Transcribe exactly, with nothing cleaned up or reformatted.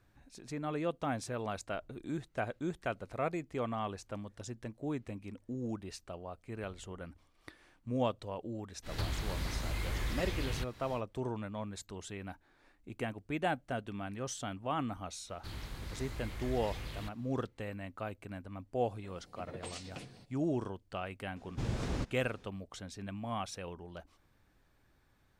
Siinä oli jotain sellaista yhtä, yhtäältä traditionaalista, mutta sitten kuitenkin uudistavaa, kirjallisuuden muotoa uudistavaa Suomessa. Että merkillisellä tavalla Turunen onnistuu siinä ikään kuin pidättäytymään jossain vanhassa, mutta sitten tuo tämä murteineen kaikkinen tämän Pohjois-Karjalan ja juurruttaa ikään kuin kertomuksen sinne maaseudulle.